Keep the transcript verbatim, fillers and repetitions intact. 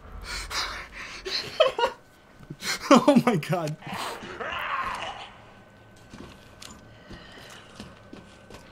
Oh my god.